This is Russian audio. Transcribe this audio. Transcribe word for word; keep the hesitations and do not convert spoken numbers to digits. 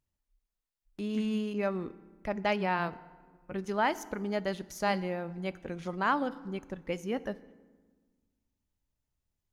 И когда я родилась, про меня даже писали в некоторых журналах, в некоторых газетах.